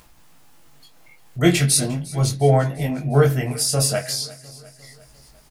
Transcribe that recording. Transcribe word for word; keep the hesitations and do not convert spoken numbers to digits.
Richardson was born in Worthing, Sussex.